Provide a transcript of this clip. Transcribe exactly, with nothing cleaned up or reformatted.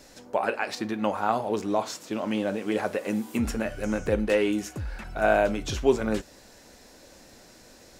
but I actually didn't know how. I was lost, you know what I mean? I didn't really have the internet them, them days. Um, it just wasn't as